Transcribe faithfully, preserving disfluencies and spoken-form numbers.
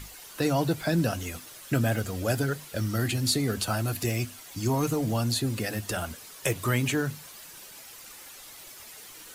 They all depend on you. No matter the weather, emergency, or time of day, you're the ones who get it done. At Grainger,